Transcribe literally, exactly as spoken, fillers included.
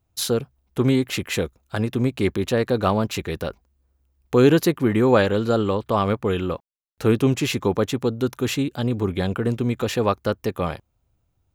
Sir, तुमी एक शिक्षक आनी तुमी केपेंच्या एका गांवांत शिकयतात. पयरच एक व्हिडियो व्हायरल जाल्लो तो हांवें पळयल्लो. थंय तुमची शिकोवपाची पद्दत कशी आनी भुरग्यांकडेन तुमी कशे वागतात तें कळ्ळें.